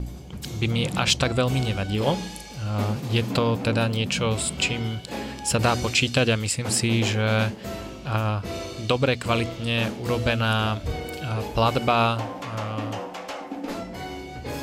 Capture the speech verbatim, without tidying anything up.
by mi až tak veľmi nevadilo. Je to teda niečo, s čím sa dá počítať a myslím si, že dobre kvalitne urobená platba